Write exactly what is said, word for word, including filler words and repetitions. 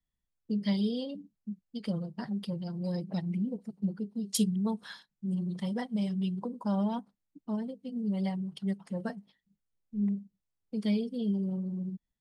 Mình thấy như kiểu là bạn kiểu là người quản lý được một một cái quy trình đúng không? Mình thấy bạn bè mình cũng có có những cái người làm việc kiểu vậy. Ừ. Mình thấy thì